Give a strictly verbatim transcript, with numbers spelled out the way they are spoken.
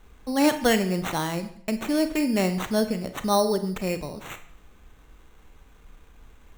A lamp burning inside, and two or three men smoking at small wooden tables.